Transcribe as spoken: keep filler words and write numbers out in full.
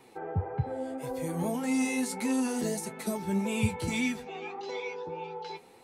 If you're only as good as the company you keep,